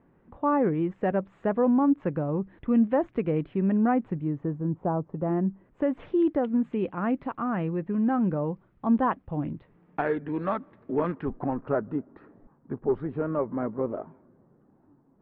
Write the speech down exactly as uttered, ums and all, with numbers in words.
Inquiries set up several months ago to investigate human rights abuses in South Sudan says he doesn't see eye to eye with Unango on that point. I do not want to contradict the position of my brother.